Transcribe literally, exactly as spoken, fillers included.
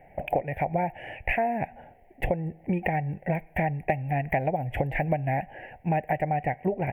กฎเลยครับว่าถ้าชนมีการรักกันแต่งงานกันระหว่างชนชั้นวรรณะมาอาจจะมาจากลูกหลาน